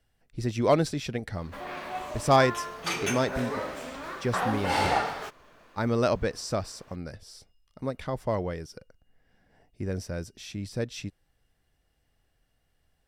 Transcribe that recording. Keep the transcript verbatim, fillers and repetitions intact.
He says, you honestly shouldn't come. Besides, it might be just me and him. I'm a little bit sus on this. I'm like, how far away is it? He then says, she said she...